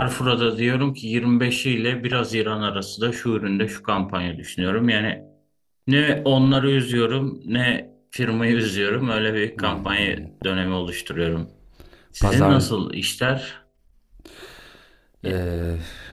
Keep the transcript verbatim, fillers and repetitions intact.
Carrefour'a da diyorum ki yirmi beşi ile bir Haziran arası da şu üründe şu kampanya düşünüyorum. Yani ne onları üzüyorum ne firmayı üzüyorum. Öyle bir kampanya dönemi oluşturuyorum. Sizin Pazar nasıl işler? e,